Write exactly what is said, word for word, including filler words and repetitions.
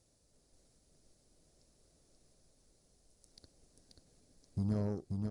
You know, you know,